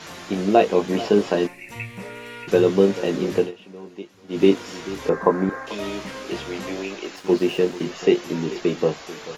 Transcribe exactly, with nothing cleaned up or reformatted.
In light of recent science developments and international de- debates, the committee is reviewing its position, it said in its paper.